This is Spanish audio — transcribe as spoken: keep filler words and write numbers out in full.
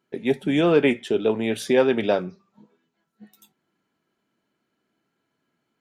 y estudió Derecho en la Universidad de Milán.